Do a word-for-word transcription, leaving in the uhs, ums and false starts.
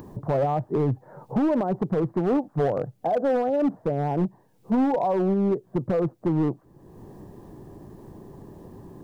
playoffs is, who am I supposed to root for? As a Rams fan, who are we supposed to root